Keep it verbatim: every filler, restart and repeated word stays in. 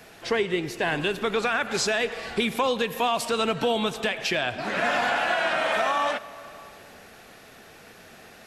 trading standards, because I have to say he folded faster than a Bournemouth deck chair.